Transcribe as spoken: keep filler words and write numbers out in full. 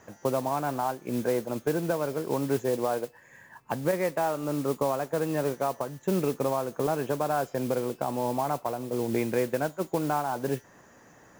அற்புதமான நாள் இன்றைய தினம். பிரிந்தவர்கள் ஒன்று சேர்வார்கள். அட்வொகேட்டா இருந்துருக்கோ, வழக்கறிஞருக்கா படிச்சுன்னு இருக்கிறவாளுக்கெல்லாம் ரிஷபராசி என்பவர்களுக்கு அமோகமான பலன்கள் உண்டு. இன்றைய தினத்துக்குண்டான அதிர்ஷ்ட